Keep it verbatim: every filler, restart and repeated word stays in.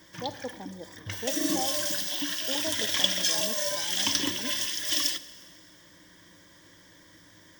Der programmiert sich Kurzzeit oder durch einen Wärmestrahler durch